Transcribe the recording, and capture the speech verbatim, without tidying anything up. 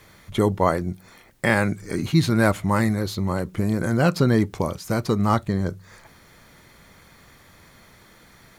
Joe Biden. And he's an F minus in my opinion, and that's an A plus. That's a knocking it.